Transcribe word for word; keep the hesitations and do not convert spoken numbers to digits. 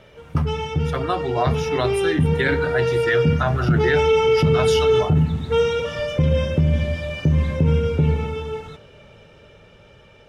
Ҫавна пулах ҫуратса ирттернӗ ачисем амӑшӗпе ушшӑнасшӑн мар.